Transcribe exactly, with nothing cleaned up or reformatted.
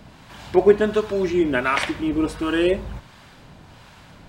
Pokud tento použiju na nástupní Brawl Story,